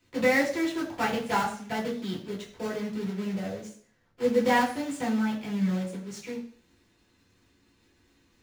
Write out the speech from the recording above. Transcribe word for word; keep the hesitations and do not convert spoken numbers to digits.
The barristers were quite exhausted by the heat which poured in through the windows, with the dazzling sunlight and the noise of the street.